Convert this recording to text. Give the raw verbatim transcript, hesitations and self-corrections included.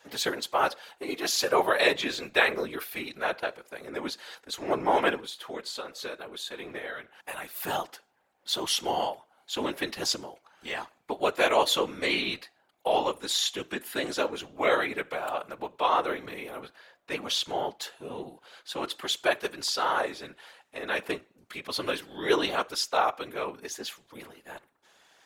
to certain spots, and you just sit over edges and dangle your feet and that type of thing. And there was this one moment, it was towards sunset, and I was sitting there, and, and I felt so small, so infinitesimal. Yeah. But what that also made, all of the stupid things I was worried about and that were bothering me, and I was, they were small too. So it's perspective and size, and, and I think people sometimes really have to stop and go, is this really that